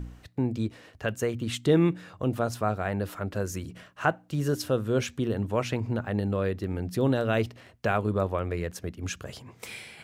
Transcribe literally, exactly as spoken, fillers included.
die tatsächlich stimmen und was war reine Fantasie. Hat dieses Verwirrspiel in Washington eine neue Dimension erreicht? Darüber wollen wir jetzt mit ihm sprechen.